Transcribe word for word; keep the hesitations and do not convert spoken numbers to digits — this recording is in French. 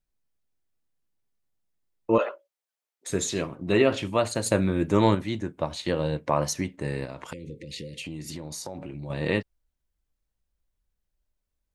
Ouais, c'est sûr. D'ailleurs, tu vois, ça, ça me donne envie de partir euh, par la suite. Euh, après, on va partir à la Tunisie ensemble, moi et elle.